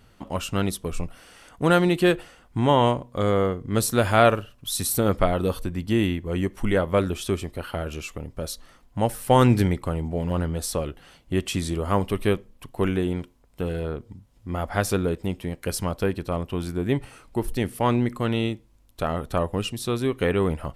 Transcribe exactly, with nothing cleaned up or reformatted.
آشنا نیست باشون. اونم اینه که ما مثل هر سیستم پرداخت دیگه‌ای با یه پولی اول داشته باشیم که خرجش کنیم. پس ما فاند میکنیم به عنوان مثال یه چیزی رو، همونطور که تو کل این مبحث لایتنینگ تو این قسمتایی که تا الان توضیح دادیم گفتیم فاند میکنی، تراکنش میسازی و غیره و اینها.